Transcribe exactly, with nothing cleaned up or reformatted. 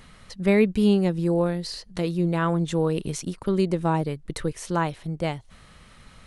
The very being of yours that you now enjoy is equally divided betwixt life and death.